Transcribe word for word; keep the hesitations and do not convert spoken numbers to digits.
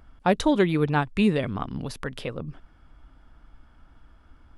I told her you would not be there, Mum, whispered Caleb.